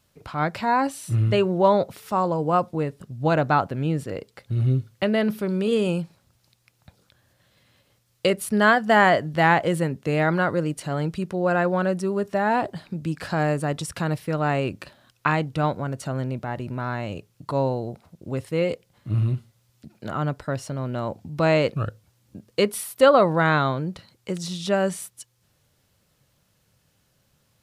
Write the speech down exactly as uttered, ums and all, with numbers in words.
podcasts, mm-hmm. they won't follow up with what about the music. Mm-hmm. And then for me, it's not that that isn't there. I'm not really telling people what I want to do with that because I just kind of feel like I don't want to tell anybody my goal with it mm-hmm. on a personal note. But right. it's still around. It's just